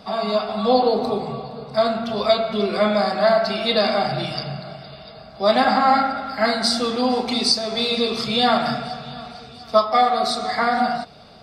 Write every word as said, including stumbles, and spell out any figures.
يأمركم أن تؤدوا الأمانات إلى أهلها، ونهى عن سلوك سبيل الخيانة، فقال سبحانه: